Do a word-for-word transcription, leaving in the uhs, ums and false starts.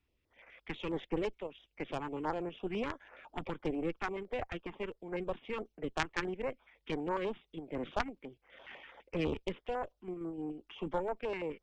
que son esqueletos que se abandonaron en su día, o porque directamente hay que hacer una inversión de tal calibre que no es interesante. Eh, esto mmm, supongo que